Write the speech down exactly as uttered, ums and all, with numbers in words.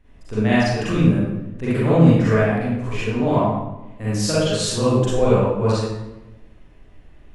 The mass between them they could only drag and push it along, and such a slow toil was it.